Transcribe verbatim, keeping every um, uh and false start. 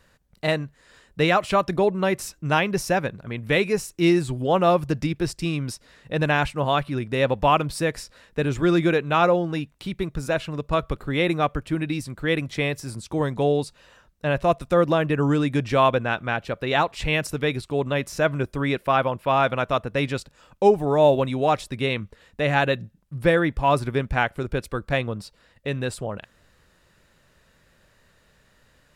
And they outshot the Golden Knights nine to seven. I mean, Vegas is one of the deepest teams in the National Hockey League. They have a bottom six that is really good at not only keeping possession of the puck, but creating opportunities and creating chances and scoring goals. And I thought the third line did a really good job in that matchup. They outchanced the Vegas Golden Knights seven to three at five on five, and I thought that they just, overall, when you watch the game, they had a very positive impact for the Pittsburgh Penguins in this one.